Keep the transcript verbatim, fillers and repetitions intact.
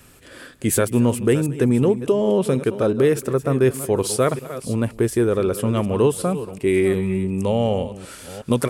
Quizás de unos veinte minutos en que tal vez tratan de forzar una especie de relación amorosa que no, no tratan